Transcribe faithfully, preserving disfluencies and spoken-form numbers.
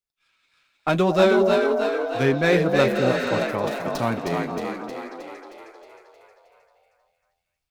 And although they may have left the podcast for the time being,